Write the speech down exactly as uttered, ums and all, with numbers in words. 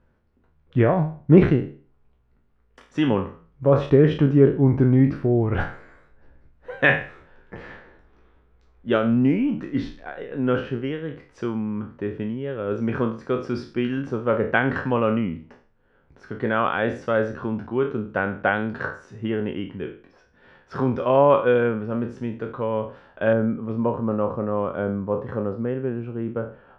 Ja, Michi. Simon. Was stellst du dir unter nichts vor? Ja, nichts ist noch schwierig zu definieren. Also mir kommt jetzt gerade so das Bild, so wegen «Denk mal an nichts». Das geht genau ein, zwei Sekunden gut und dann denkt das Hirn irgendetwas. Es kommt an, äh, was haben wir jetzt Mittag gehabt, ähm, was machen wir nachher noch, ähm, was ich noch ein Mail schreiben